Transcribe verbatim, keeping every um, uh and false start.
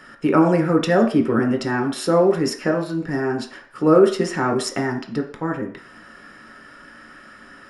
The only hotel keeper in the town sold his kettles and pans, closed his house, and departed.